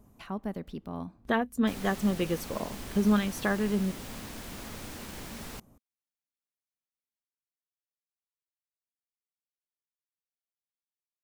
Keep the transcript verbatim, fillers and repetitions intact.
help other people. That's my that's my biggest goal. Because when I started in